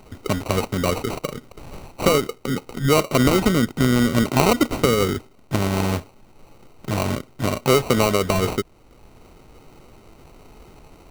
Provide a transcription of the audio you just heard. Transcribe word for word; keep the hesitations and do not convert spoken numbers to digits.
comparison about this stuff. So, what I'm noticing is in an arbitrary uh, uh, uh, Earth and other diocese,